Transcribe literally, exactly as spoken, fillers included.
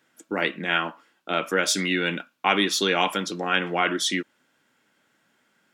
right now uh, for S M U, and obviously offensive line and wide receiver.